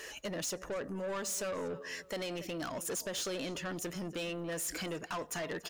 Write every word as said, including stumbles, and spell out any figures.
in their support more so than anything else, especially in terms of him being this kind of outsider